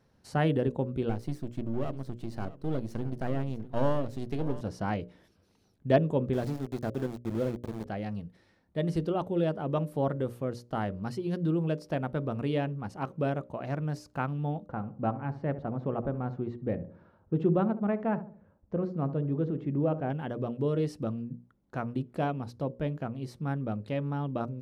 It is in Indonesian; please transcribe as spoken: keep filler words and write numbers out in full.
Selesai dari kompilasi Suci dua sama Suci satu lagi sering ditayangin. Oh, Suci tiga belum selesai. Dan kompilasi Suci satu dan Suci dua lagi sering ditayangin. Dan disitulah aku lihat abang for the first time. Masih ingat dulu ngeliat stand up-nya Bang Rian, Mas Akbar, Ko Ernest, Kang Mo, Kang Bang Asep, sama sulapnya Mas Wisben. Lucu banget mereka. Terus nonton juga Suci dua kan, ada Bang Boris, Bang Kang Dika, Mas Topeng, Kang Isman, Bang Kemal, Bang